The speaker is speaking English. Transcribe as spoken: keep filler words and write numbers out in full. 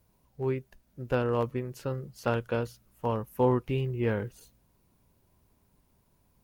with the Robinson Circus for fourteen years.